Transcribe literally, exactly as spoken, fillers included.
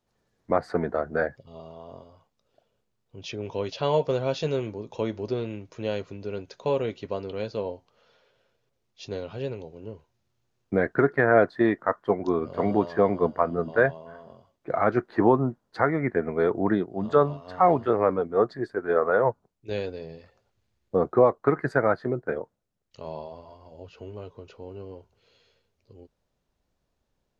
맞습니다. 네. 아, 그럼 지금 거의 창업을 하시는 모- 거의 모든 분야의 분들은 특허를 기반으로 해서 진행을 하시는 거군요. 네, 그렇게 해야지 각종 그 정부 지원금 아, 받는데 아, 아주 기본 자격이 되는 거예요. 우리 운전, 차 아, 운전을 하면 면허증이 있어야 되잖아요. 네네. 어, 그와 그렇게 생각하시면 돼요. 아, 어, 정말 그건 전혀 너무